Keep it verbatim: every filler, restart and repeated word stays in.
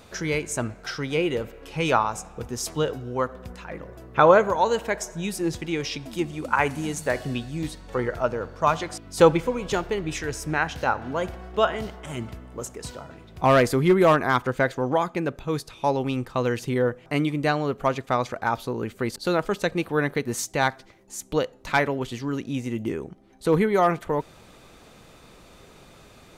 create some creative chaos with the Split Warp title. However, all the effects used in this video should give you ideas that can be used for your other projects. So before we jump in, be sure to smash that like button and let's get started. All right, so here we are in After Effects. We're rocking the post-Halloween colors here, and you can download the project files for absolutely free. So in our first technique, we're gonna create this stacked split title, which is really easy to do. So here we are in a tutorial.